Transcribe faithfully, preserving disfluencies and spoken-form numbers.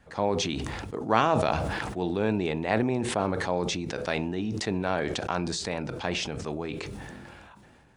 Pharmacology, but rather will learn the anatomy and pharmacology that they need to know to understand the patient of the week.